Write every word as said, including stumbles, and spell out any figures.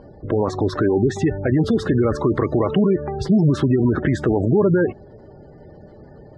По Московской области, Одинцовской городской прокуратуры, службы судебных приставов города